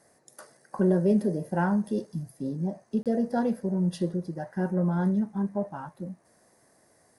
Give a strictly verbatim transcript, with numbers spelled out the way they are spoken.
Con l'avvento dei Franchi, infine, i territori furono ceduti da Carlo Magno al papato.